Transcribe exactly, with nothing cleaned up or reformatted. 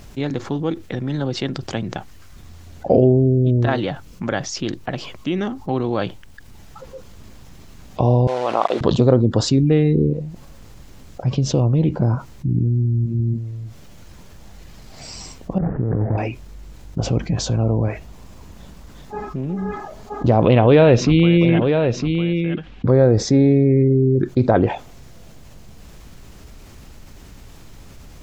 Mundial de Fútbol en mil novecientos treinta? Oh. Italia, Brasil, Argentina o Uruguay. Oh, no, pues yo creo que imposible aquí en Sudamérica. Mm. Bueno, Uruguay. No sé por qué suena Uruguay. Mm. Ya, mira, voy a decir, no voy a decir, voy a decir Italia.